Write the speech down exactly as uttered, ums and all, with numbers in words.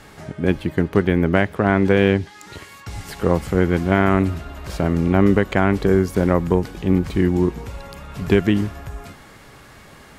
that you can put in the background there. Scroll further down, some number counters that are built into Divi.